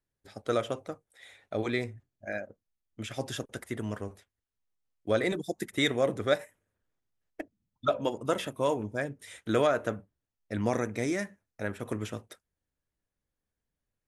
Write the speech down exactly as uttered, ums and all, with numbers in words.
تحط لها شطه. اقول ايه؟ آه مش هحط شطه كتير المره دي، ولاقيني بحط كتير برضه، فاهم؟ لا، ما بقدرش اقاوم، فاهم؟ اللي هو طب المره الجايه انا مش هاكل بشطه.